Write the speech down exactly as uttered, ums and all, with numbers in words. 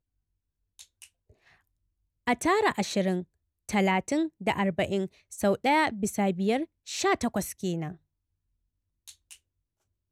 A tara ashirin, talatin da arba'in sau ɗaya bisa biyar sha takwas kenan.